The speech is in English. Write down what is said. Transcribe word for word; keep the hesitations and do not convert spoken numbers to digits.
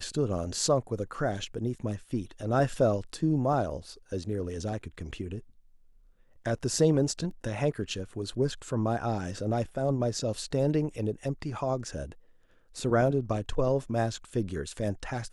stood on sunk with a crash beneath my feet, and I fell two miles, as nearly as I could compute it. At the same instant the handkerchief was whisked from my eyes, and I found myself standing in an empty hogshead, surrounded by twelve masked figures, fantastic